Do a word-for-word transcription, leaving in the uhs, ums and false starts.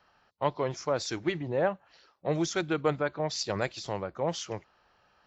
encore une fois à ce webinaire. On vous souhaite de bonnes vacances s'il y en a qui sont en vacances.